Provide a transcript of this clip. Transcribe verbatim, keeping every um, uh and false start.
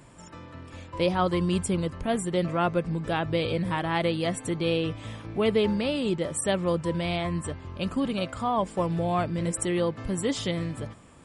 They held a meeting with President Robert Mugabe in Harare yesterday, where they made several demands, including a call for more ministerial positions